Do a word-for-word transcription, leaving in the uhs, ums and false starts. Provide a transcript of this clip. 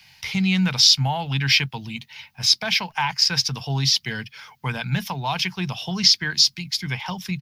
opinion that a small leadership elite has special access to the Holy Spirit, or that mythologically the Holy Spirit speaks through the healthy